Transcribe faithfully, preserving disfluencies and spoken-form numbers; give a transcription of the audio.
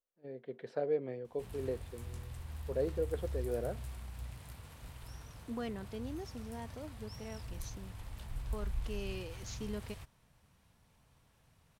eh, que, que sabe medio coco y leche. Por ahí creo que eso te ayudará. Bueno, teniendo esos datos, yo creo que sí. Porque si lo que